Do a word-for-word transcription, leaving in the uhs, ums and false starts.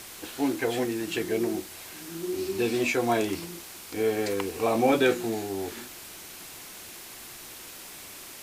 Spun că unii zice că nu devin și eu mai e, la modă cu